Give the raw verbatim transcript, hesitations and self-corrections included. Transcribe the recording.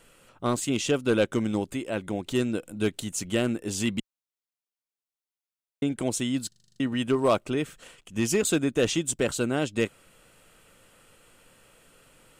ancien chef de la communauté algonquine de Kitigan, Zébi, conseiller du Reader Rockcliffe, qui désire se détacher du personnage d'Eric